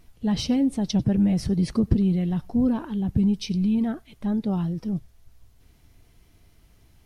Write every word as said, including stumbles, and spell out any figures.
La scienza ci ha permesso di scoprire la cura alla penicillina e tanto altro.